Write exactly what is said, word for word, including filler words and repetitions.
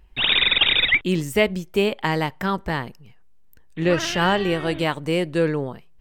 Ils habitaient à la campagne. Le chat les regardait de loin.